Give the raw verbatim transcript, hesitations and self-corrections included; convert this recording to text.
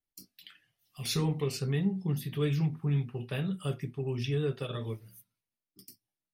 El seu emplaçament constitueix un punt important a la tipologia de Tarragona.